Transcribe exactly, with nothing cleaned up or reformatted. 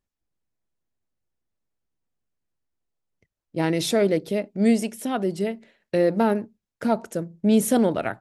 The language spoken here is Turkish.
Yani şöyle ki müzik sadece e, ben kalktım insan olarak